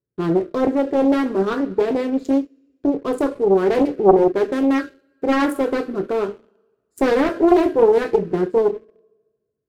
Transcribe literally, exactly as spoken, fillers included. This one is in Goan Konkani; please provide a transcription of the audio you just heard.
हांवें अर्ज केल्ल्या महाविद्यालया विशीं तूं असो कुवाड्यानी उलयता तेन्ना त्रास जातात म्हाका. सरळ उलय पळोवया एकदांचो.